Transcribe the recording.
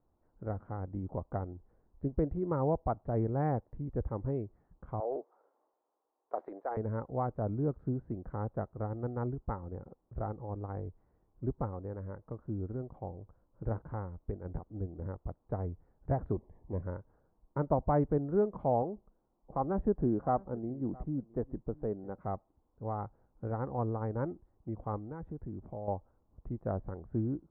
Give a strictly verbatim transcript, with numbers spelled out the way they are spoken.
ราคาดีกว่ากันจึงเป็นที่มาว่าปัจจัยแรกที่จะทำให้เขาตัดสินใจนะฮะว่าจะเลือกซื้อสินค้าจากร้านนั้นๆหรือเปล่าเนี่ยร้านออนไลน์หรือเปล่าเนี่ยนะฮะก็คือเรื่องของราคาเป็นอันดับหนึ่งนะฮะปัจจัยแรกสุดนะฮะอันต่อไปเป็นเรื่องของความน่าเชื่อถือครับอันนี้อยู่ที่ เจ็ดสิบเปอร์เซ็นต์ นะครับว่าร้านออนไลน์นั้นมีความน่าเชื่อถือพอที่จะสั่งซื้อ